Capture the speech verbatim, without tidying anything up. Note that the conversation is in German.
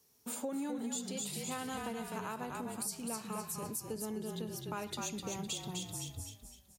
Euphonium entsteht ferner bei der Verarbeitung fossiler Harze, insbesondere des baltischen Bernsteins.